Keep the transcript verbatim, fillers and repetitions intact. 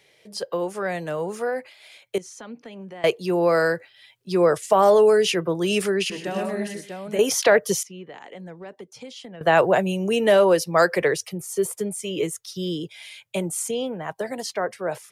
over and over is something that your your followers, your believers, your donors, your donors, they start to see that. And the repetition of that, I mean, we know as marketers, consistency is key. And seeing that, they're going to start to reflect